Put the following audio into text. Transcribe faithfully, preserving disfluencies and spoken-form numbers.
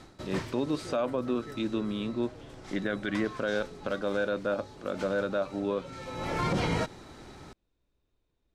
E aí, todo sábado e domingo ele abria pra, pra, galera da, pra galera da rua